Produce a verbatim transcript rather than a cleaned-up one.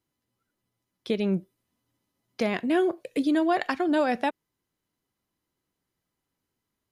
Getting down no, you know what? I don't know if that